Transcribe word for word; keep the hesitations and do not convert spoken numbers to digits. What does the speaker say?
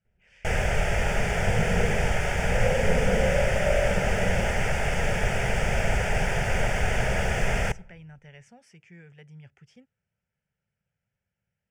C'est pas inintéressant, c'est que Vladimir Poutine